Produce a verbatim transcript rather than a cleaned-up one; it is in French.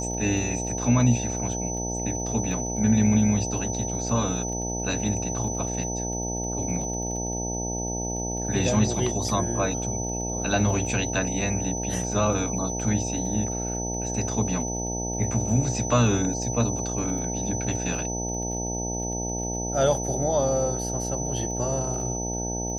C'était c'était trop magnifique, franchement. C'était trop bien. Même les monuments historiques et tout ça, euh, la ville était trop parfaite pour moi. Et Les la gens, ils sont trop sympas et tout. nourriture. La nourriture italienne, les pizzas, euh, on a tout essayé. C'était trop bien. Et pour vous, c'est pas, euh, c'est pas votre ville préférée. Alors pour moi, euh, sincèrement, j'ai pas,